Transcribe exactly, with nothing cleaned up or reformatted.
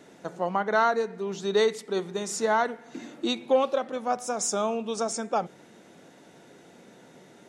reforma agrária, dos direitos previdenciários e contra a privatização dos assentamentos.